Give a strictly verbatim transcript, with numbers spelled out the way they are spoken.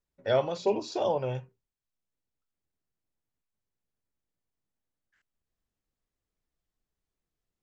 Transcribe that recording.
É uma solução, né?